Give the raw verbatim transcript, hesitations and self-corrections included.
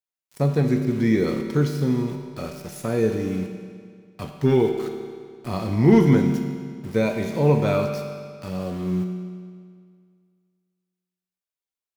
Sometimes it could be a person, a society, a book, uh, a movement that is all about um,